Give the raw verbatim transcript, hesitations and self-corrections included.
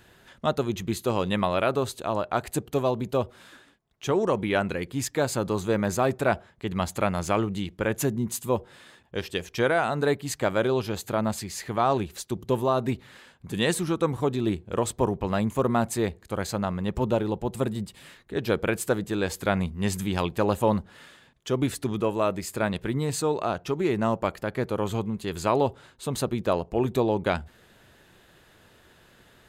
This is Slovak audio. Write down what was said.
Matovič by z toho nemal radosť, ale akceptoval by to. Čo urobí Andrej Kiska, sa dozvieme zajtra, keď má strana Za ľudí predsedníctvo. Ešte včera Andrej Kiska veril, že strana si schváli vstup do vlády. Dnes už o tom chodili rozporúplné informácie, ktoré sa nám nepodarilo potvrdiť, keďže predstavitelia strany nezdvíhali telefón. Čo by vstup do vlády strane priniesol a čo by jej naopak takéto rozhodnutie vzalo, som sa pýtal politológa.